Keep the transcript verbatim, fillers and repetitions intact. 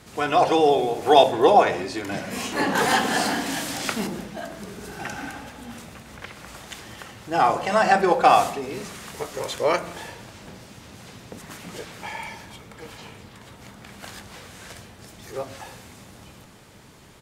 We're not all Rob Roys, you know. Now, can I have your card, please? Of course, Squire. You got